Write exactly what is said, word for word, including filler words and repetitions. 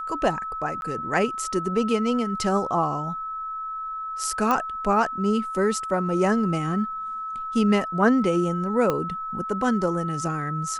go back by good rights to the beginning and tell all. Scott bought me first from a young man he met one day in the road with a bundle in his arms.